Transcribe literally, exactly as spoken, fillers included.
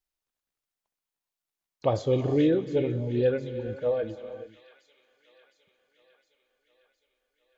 Pasó el ruido, pero no vieron ningún caballo.